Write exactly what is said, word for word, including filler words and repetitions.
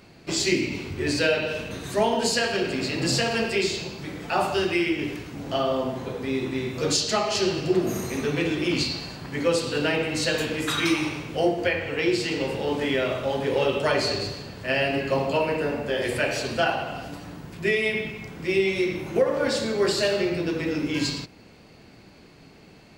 You see, is that from the seventies, in the seventies, after the, um, the, the construction boom in the Middle East, because of the nineteen seventy-three OPEC raising of all the, uh, all the oil prices and the concomitant uh, effects of that, the, the workers we were sending to the Middle East